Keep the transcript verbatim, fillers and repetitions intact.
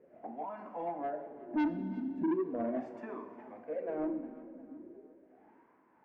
one over two minus two. Okay, now